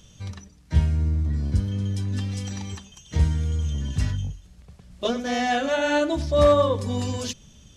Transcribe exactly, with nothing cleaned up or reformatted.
Panela no fogo.